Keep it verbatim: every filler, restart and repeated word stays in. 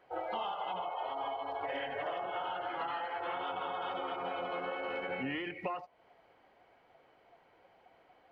Il passo